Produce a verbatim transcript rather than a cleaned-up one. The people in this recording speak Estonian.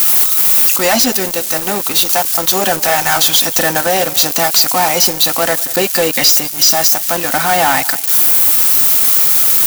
kui asjatundjatel nõu küsida, on suurem tõenäosus, et renoveerumisel tehakse kohe esimese korraga kõik õigesti, mis säästab palju raha ja aega.